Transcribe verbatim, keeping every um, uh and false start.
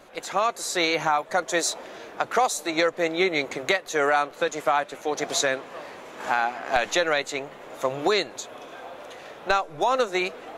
It's hard to see how countries across the European Union can get to around thirty-five to forty percent uh, uh, generating from wind. Now, one of the